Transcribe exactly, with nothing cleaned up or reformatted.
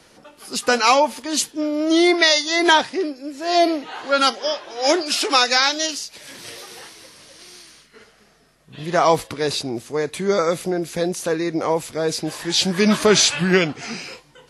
Sich dann aufrichten, nie mehr je nach hinten sehen oder nach unten schon mal gar nicht. Wieder aufbrechen, vorher Tür öffnen, Fensterläden aufreißen, frischen Wind verspüren.